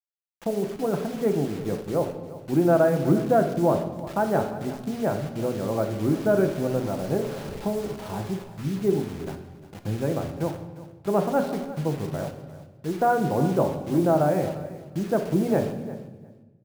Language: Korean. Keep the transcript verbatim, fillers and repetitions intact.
총 이십일 개국이었고요. 우리나라의 물자 지원, 탄약, 식량 이런 여러 가지 물자를 지원한 나라는 총 사십이 개국입니다. 굉장히 많죠? 그러면 하나씩 한번 볼까요? 일단 먼저 우리나라의 진짜 군인의